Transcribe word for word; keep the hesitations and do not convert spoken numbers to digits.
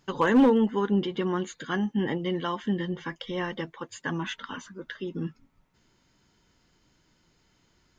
Räumung wurden die Demonstranten in den laufenden Verkehr der Potsdamer Straße getrieben.